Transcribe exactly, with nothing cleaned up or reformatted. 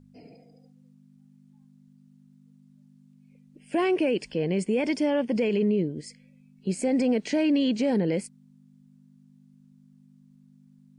Frank Aitken is the editor of the Daily News. He's sending a trainee journalist